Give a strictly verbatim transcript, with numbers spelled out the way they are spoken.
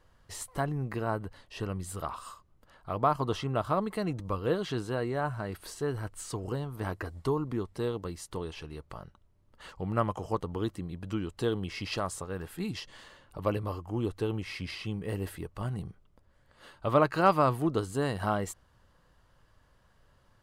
סטלינגרד של המזרח. ארבעה חודשים לאחר מכן התברר שזה היה ההפסד הצורם והגדול ביותר בהיסטוריה של יפן. אמנם הכוחות הבריטים איבדו יותר מ-שישה עשר אלף איש, אבל הם הרגו יותר מ-שישים אלף יפנים. אבל הקרב האבוד הזה,